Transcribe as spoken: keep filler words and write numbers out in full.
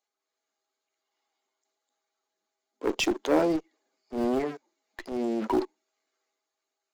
Почитай мне книгу.